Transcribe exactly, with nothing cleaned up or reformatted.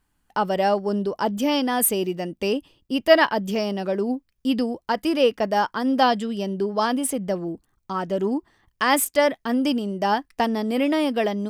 ಅವರ ಒಂದು ಅಧ್ಯಯನ ಸೇರಿದಂತೆ ಇತರ ಅಧ್ಯಯನಗಳು ಇದು ಅತಿರೇಕದ ಅಂದಾಜು ಎಂದು ವಾದಿಸಿದ್ದವು, ಆದರೂ ಆಸ್ಟರ್ ಅಂದಿನಿಂದ ತನ್ನ ನಿರ್ಣಯಗಳನ್ನು